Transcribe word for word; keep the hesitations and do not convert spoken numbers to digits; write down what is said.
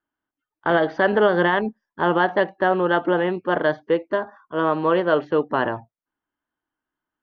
Alexandre el Gran el va tractar honorablement per respecte a la memòria del seu pare.